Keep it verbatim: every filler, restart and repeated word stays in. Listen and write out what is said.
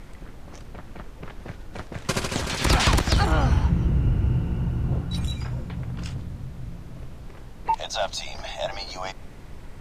Heads up, team. Enemy U A V.